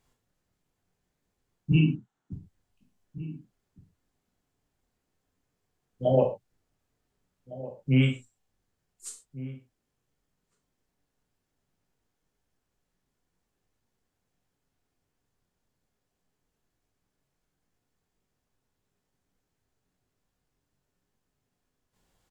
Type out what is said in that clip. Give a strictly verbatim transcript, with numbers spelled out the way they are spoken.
مم. مم. اه. اه. مم. مم.